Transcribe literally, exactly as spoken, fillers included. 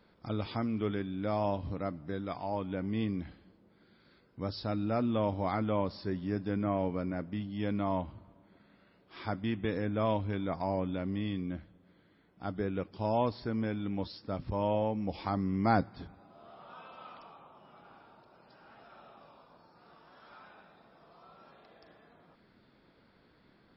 الحمد لله رب العالمين وصلى الله على سيدنا ونبينا حبيب اله العالمين ابي القاسم المصطفى محمد.